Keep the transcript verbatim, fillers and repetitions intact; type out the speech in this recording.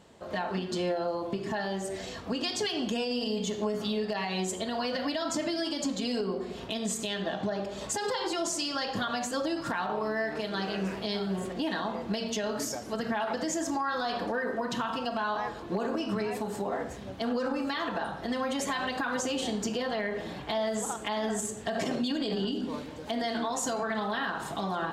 that we do, because we get to engage with you guys in a way that we don't typically get to do in stand-up. Like, sometimes you'll see like comics, they'll do crowd work and like, and, and you know, make jokes with the crowd, but this is more like we're, we're talking about what are we grateful for and what are we mad about, and then we're just having a conversation together as, as a community, and then also we're gonna laugh a lot.